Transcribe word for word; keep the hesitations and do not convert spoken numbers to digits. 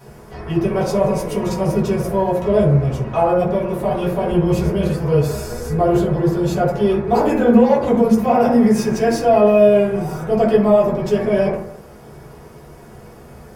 I ten mecz trzeba też przełożyć na zwycięstwo w kolejnym meczu. Ale na pewno fajnie, fajnie było się zmierzyć tutaj z Mariuszem po tej stronie siatki. Mam jeden blok bądź dwa na nim, więc się cieszę, ale no takie mała to pociecha jak